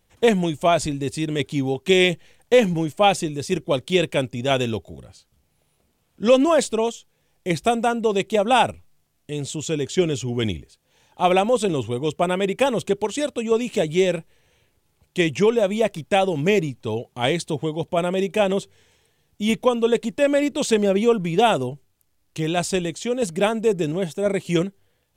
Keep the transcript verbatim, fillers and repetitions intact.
Es muy fácil decir me equivoqué, es muy fácil decir cualquier cantidad de locuras. Los nuestros están dando de qué hablar en sus selecciones juveniles. Hablamos en los Juegos Panamericanos, que por cierto yo dije ayer que yo le había quitado mérito a estos Juegos Panamericanos y cuando le quité mérito se me había olvidado que las selecciones grandes de nuestra región